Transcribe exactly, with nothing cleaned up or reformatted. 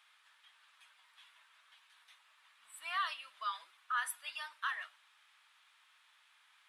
"Where are you bound?" asked the young Arab.